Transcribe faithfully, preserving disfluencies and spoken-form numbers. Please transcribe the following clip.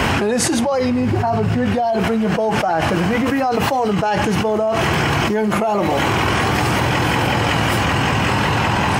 And this is why you need to have a good guy to bring your boat back. Because if you can be on the phone and back this boat up, you're incredible.